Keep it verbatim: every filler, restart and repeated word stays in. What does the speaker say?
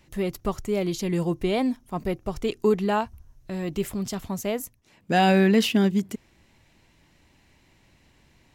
peut être porté à l'échelle européenne, enfin peut être porté au-delà euh, des frontières françaises ? Bah, euh, là, je suis invitée